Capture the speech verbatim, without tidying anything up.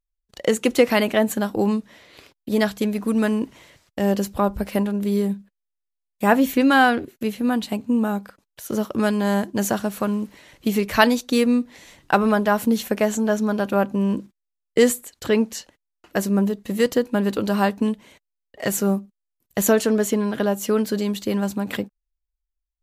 es gibt ja keine Grenze nach oben, je nachdem, wie gut man äh, das Brautpaar kennt und wie, ja, wie viel man, wie viel man schenken mag. Das ist auch immer eine, eine Sache von, wie viel kann ich geben, aber man darf nicht vergessen, dass man da dort isst, trinkt, also man wird bewirtet, man wird unterhalten, also es soll schon ein bisschen in Relation zu dem stehen, was man kriegt.